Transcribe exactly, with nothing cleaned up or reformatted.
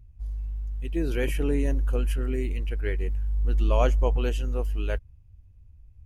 It is racially and culturally integrated, with large populations of Latino